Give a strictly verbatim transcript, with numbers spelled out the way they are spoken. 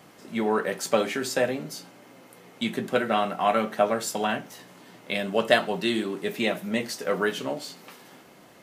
your exposure settings. You could put it on auto color select, and what that will do, if you have mixed originals,